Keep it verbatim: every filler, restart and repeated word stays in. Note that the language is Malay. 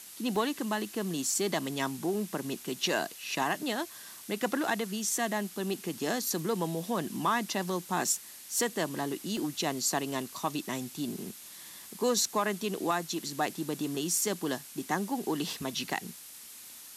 kini boleh kembali ke Malaysia dan menyambung permit kerja. Syaratnya, mereka perlu ada visa dan permit kerja sebelum memohon My Travel Pass serta melalui ujian saringan covid sembilan belas. Kos kuarantin wajib sebaik tiba di Malaysia pula ditanggung oleh majikan.